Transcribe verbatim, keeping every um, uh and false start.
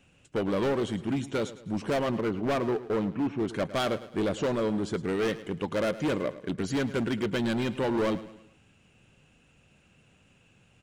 Pobladores y turistas buscaban resguardo o incluso escapar de la zona donde se prevé que tocará tierra. El presidente Enrique Peña Nieto habló al